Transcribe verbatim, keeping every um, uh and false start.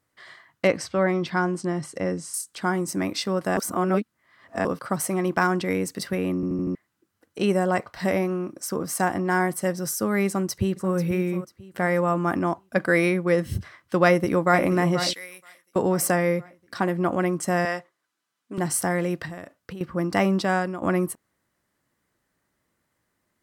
Exploring transness is trying to make sure that it's on uh, crossing any boundaries between either like putting sort of certain narratives or stories onto people who very well might not agree with the way that you're writing their history, but also kind of not wanting to necessarily put people in danger, not wanting to